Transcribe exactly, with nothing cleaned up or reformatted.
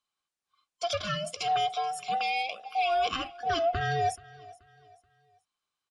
Digitized images can be very accurate.